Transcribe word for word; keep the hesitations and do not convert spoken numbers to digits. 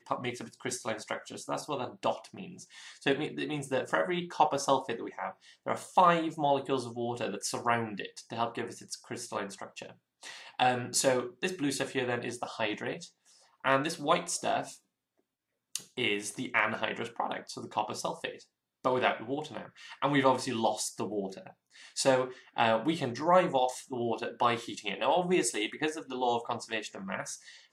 makes up its crystalline structure. So that's what that dot means. So it, mean, it means that for every copper sulfate that we have, there are five molecules of water that surround it to help give us its crystalline structure. Um, so this blue stuff here then is the hydrate, and this white stuff is the anhydrous product, so the copper sulfate, but without the water now. And we've obviously lost the water. So uh, we can drive off the water by heating it. Now obviously, because of the law of conservation of mass,